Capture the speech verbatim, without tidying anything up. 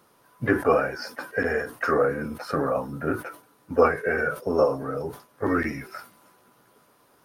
Devised a trident surrounded by a laurel wreath.